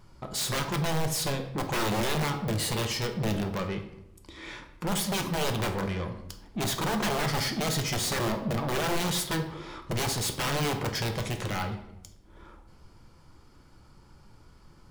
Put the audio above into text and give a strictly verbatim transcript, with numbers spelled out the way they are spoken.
svakodnevice u kojoj nema ni sreće ni ljubavi. Pustinjak mu je odgovorio: iz kruga možeš iseći samo na ovom mjestu gdje se spajaju početak i kraj.